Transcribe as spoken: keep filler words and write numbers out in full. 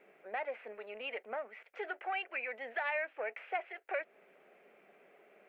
medicine when you need it most, to the point where your desire for excessive per-